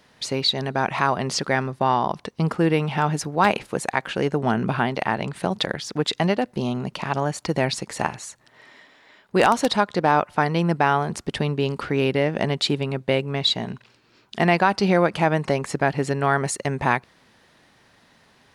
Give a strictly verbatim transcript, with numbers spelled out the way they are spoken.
conversation about how Instagram evolved, including how his wife was actually the one behind adding filters, which ended up being the catalyst to their success. We also talked about finding the balance between being creative and achieving a big mission. And I got to hear what Kevin thinks about his enormous impact